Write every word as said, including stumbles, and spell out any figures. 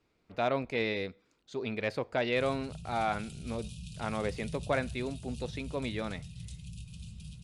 Notaron que sus ingresos cayeron a, a novecientos cuarenta y uno punto cinco millones.